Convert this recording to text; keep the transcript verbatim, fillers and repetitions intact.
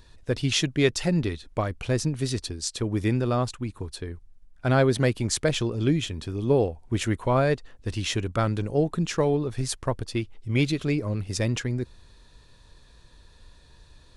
that he should be attended by pleasant visitors till within the last week or two, and I was making special allusion to the law, which required that he should abandon all control of his property immediately on his entering the